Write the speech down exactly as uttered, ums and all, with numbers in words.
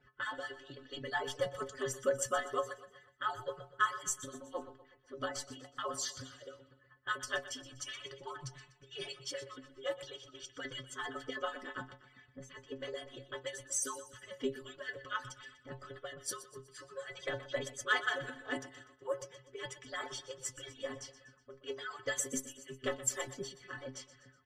Aber wie im Lebe leicht, der Podcast vor zwei Wochen, auch um alles drumherum, zum Beispiel Ausstrahlung, Attraktivität und die hängt ja nun wirklich nicht von der Zahl auf der Waage ab. Das hat die Melanie anders so pfiffig rübergebracht, da konnte man so gut zuhören. Ich habe gleich zweimal gehört und werde gleich inspiriert. Und genau das ist diese Ganzheitlichkeit.